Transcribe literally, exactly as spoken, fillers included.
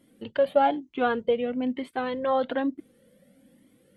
El casual, yo anteriormente estaba en otro empleo